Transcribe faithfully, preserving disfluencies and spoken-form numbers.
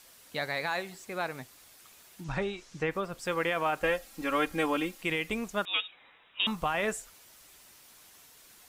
क्या कहेगा आयुष इसके बारे में? भाई देखो, सबसे बढ़िया बात है जो रोहित ने बोली कि रेटिंग्स मतलब बायस